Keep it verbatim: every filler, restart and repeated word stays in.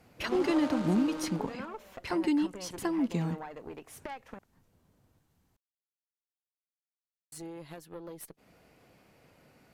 평균에도 못 미친 거예요. 평균이 십삼 개월.